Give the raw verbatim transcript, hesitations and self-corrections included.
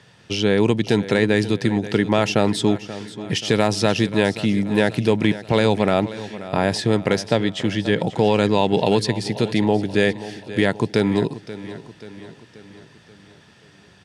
že urobiť ten trade a ísť do týmu, ktorý má šancu ešte raz zažiť nejaký, nejaký dobrý playoff run. A ja si ho viem predstaviť, či už ide o Colorado alebo o hociaký z týchto tímov, kde by ako ten